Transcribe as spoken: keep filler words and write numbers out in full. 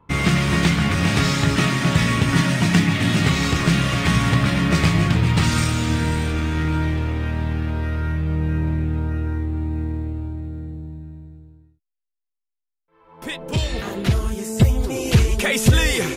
Pitbull, I know you see me. K-Slee.